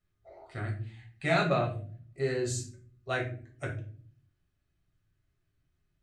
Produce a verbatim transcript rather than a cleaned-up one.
Okay. GABA is like a